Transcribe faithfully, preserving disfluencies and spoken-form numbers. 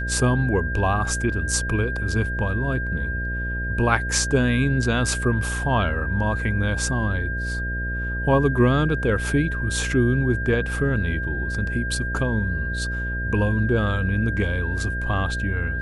Some were blasted and split as if by lightning, black stains as from fire marking their sides, while the ground at their feet was strewn with dead fir needles and heaps of cones, blown down in the gales of past years.